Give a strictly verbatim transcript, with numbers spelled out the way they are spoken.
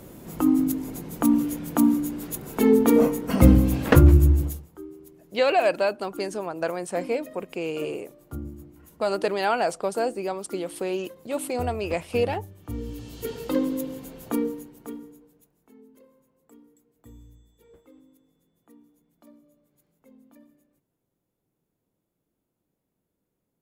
Yo la verdad no pienso mandar mensaje porque cuando terminaban las cosas, digamos que yo fui, yo fui una migajera.